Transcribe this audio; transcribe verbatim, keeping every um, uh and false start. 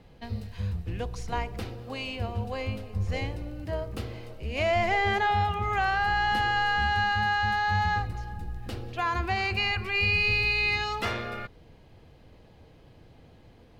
Looks like we always end up in a rut, trying to make it real.